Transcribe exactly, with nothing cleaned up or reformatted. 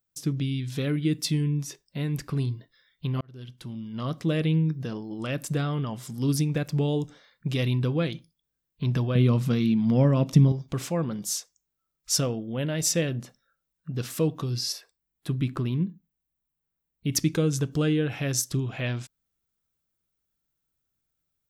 to be very attuned and clean in order to not letting the letdown of losing that ball get in the way, in the way of a more optimal performance. So when I said the focus to be clean, it's because the player has to have